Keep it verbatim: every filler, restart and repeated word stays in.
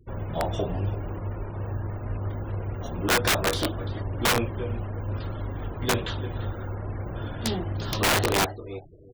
อ๋อผมผมเริ่มกลับมาคิดเรื่องเรื่องเรื่องทำร้ายตัวเอง